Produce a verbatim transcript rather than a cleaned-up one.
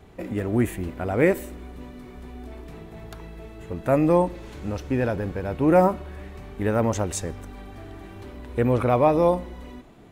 y el wifi a la vez. Soltando, nos pide la temperatura y le damos al set. Hemos grabado